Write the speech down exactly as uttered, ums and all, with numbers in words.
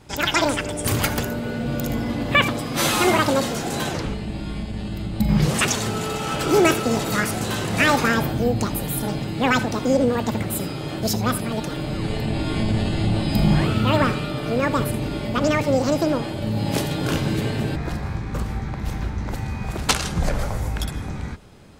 You get some sleep. Your life will get even more difficult soon. You should rest while you can. Very well. You know best. Let me know if you need anything more.